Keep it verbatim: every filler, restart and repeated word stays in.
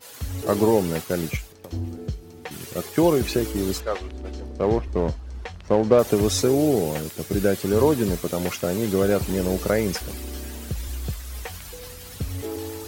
огромное количество. Актеры всякие высказываются на тему того, что солдаты ВСУ – это предатели Родины, потому что они говорят не на украинском.